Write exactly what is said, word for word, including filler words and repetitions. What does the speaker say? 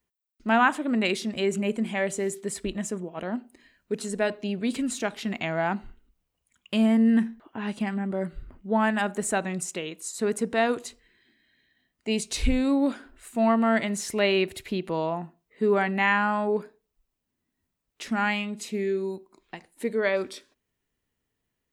My last recommendation is Nathan Harris's The Sweetness of Water, which is about the Reconstruction era in, I can't remember, one of the southern states. So it's about these two former enslaved people who are now trying to like figure out